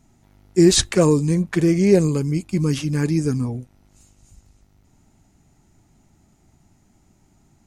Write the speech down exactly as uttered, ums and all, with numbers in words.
És que el nen cregui en l'amic imaginari de nou.